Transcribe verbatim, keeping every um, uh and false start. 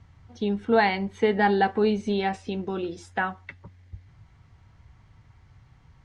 influenze dalla poesia simbolista.